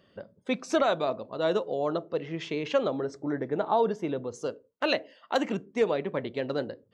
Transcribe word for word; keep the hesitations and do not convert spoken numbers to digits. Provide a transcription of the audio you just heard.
Fixed ആയ ഭാഗം, അതായത് ഓണപ്പരീക്ഷയ്ക്ക് ശേഷം നമ്മൾ സ്കൂളിൽ എടുക്കുന്ന ആ ഒരു സിലബസ് അല്ലേ, അത് കൃത്യമായിട്ട് പഠിക്കേണ്ടതുണ്ട്.